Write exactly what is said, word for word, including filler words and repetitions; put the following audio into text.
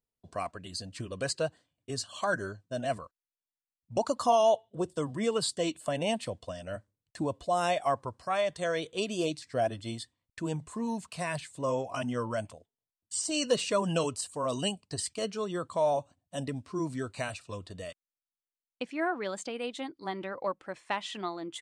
properties in Chula Vista is harder than ever. Book a call with the Real Estate Financial Planner to apply our proprietary eighty-eight strategies to improve cash flow on your rental. See the show notes for a link to schedule your call and improve your cash flow today. If you're a real estate agent, lender, or professional in